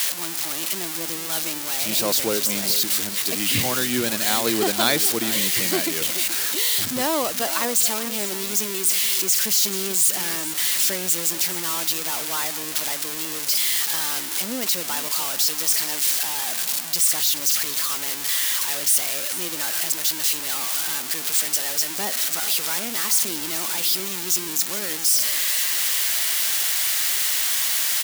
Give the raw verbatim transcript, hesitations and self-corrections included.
at one point in a really loving way. Can you tell us what it means to, for him? Did he corner you in an alley with a knife? What do you mean he came at you? No, but I was telling him and using these these Christianese um, phrases and terminology about why I believed what I believed. Um, and we went to a Bible college, so this kind of uh, discussion was pretty common, I would say. Maybe not as much in the female um, group of friends that I was in. But Ryan asked me, you know, I hear you using these words.